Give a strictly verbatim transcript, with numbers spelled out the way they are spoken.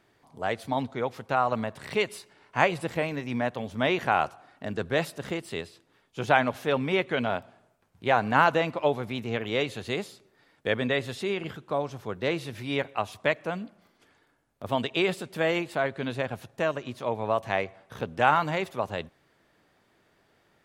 Leidsman kun je ook vertalen met gids. Hij is degene die met ons meegaat en de beste gids is. Zo zou je nog veel meer kunnen ja, nadenken over wie de Heer Jezus is. We hebben in deze serie gekozen voor deze vier aspecten. Waarvan de eerste twee, zou je kunnen zeggen, vertellen iets over wat hij gedaan heeft. Wat hij...